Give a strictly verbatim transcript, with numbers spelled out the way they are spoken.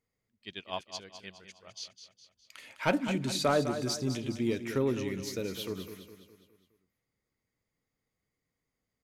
get it off to a Cambridge press. How did you decide that this needed to be a trilogy instead of sort of